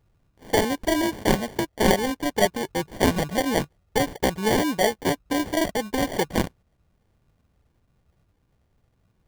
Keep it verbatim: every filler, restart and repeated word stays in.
संतन साहसिक कार्यों के प्रति उत्साह भरना इस अभियान दल का तीसरा उद्देश्य था।